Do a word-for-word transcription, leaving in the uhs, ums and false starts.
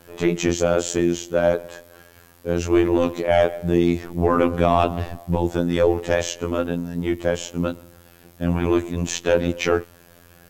teaches us is that as we look at the Word of God, both in the Old Testament and the New Testament, and we look and study church